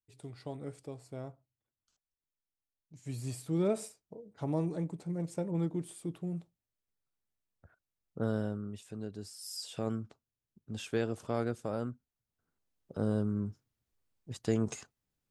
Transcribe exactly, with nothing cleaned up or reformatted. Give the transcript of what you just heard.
Richtung schon öfters, ja. Wie siehst du das? Kann man ein guter Mensch sein, ohne Gutes zu tun? Ähm, ich finde das schon eine schwere Frage vor allem. Ähm, ich denke,